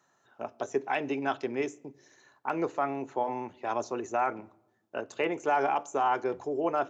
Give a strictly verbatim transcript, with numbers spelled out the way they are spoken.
Da passiert ein Ding nach dem nächsten. Angefangen vom, ja, was soll ich sagen, äh, Trainingslagerabsage, Corona